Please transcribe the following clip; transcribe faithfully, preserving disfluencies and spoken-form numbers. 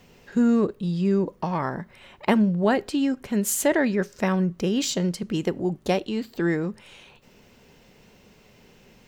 who you are? And what do you consider your foundation to be that will get you through